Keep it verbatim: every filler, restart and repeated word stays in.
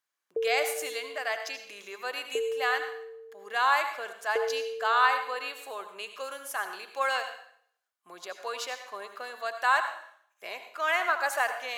Gas सिलिंडराची delivery दितल्यान पुराय खर्चाची काय बरी फोडणी करून सांगली पळय. म्हजे पयशे खंय खंय वतात तें कळ्ळें म्हाका सारकें.